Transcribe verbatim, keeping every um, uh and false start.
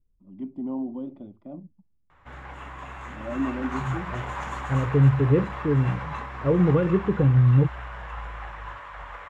جبت بيها موبايل كانت كام؟ أول موبايل جبته؟ انا كنت جبت ال- اول موبايل جبته كان نوكيا.